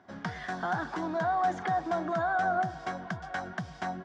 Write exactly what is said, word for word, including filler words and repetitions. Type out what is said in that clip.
окуналась как могла.